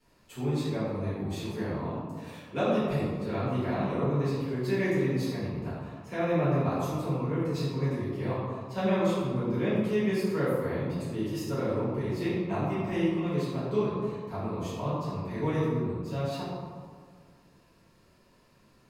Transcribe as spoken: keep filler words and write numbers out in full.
좋은 시간 보내고 오시고요. 람디페이, 저 람디가 여러분 대신 결제를 드리는 시간입니다. 사연에 맞는 맞춤 선물을 대신 보내드릴게요. 참여하고 싶은 분들은 케이비에스 쿨 에프엠, 비투비 키스더라이브 홈페이지 람디페이 코너 게시판 또는 단문 오십 원, 장문 백 원에 드는 문자 샵